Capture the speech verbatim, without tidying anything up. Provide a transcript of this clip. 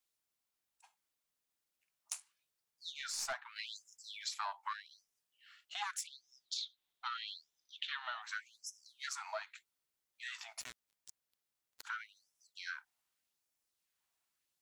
Yes, secondly, use felt very. He had some. I can't remember exactly. He isn't like anything too kind of yeah.